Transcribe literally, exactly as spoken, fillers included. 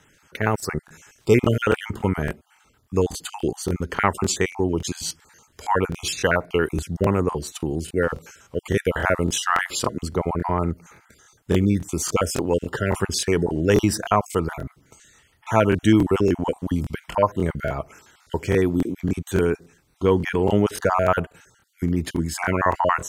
counseling, they know how to implement those tools. And the conference table, which is part of this chapter, is one of those tools where, okay, they're having strife, something's going on, they need to discuss it. Well, the conference table lays out for them how to do really what we've been talking about. Okay, we, we need to go get along with God. We need to examine our hearts.